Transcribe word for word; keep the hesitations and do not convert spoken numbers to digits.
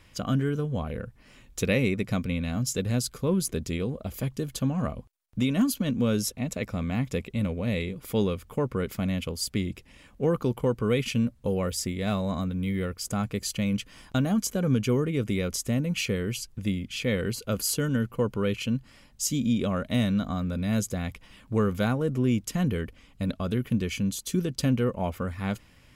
to Under the Wire. Today, the company announced it has closed the deal effective tomorrow. The announcement was anticlimactic in a way, full of corporate financial speak. Oracle Corporation, O R C L, on the New York Stock Exchange, announced that a majority of the outstanding shares, the shares of Cerner Corporation, C E R N, on the NASDAQ, were validly tendered, and other conditions to the tender offer have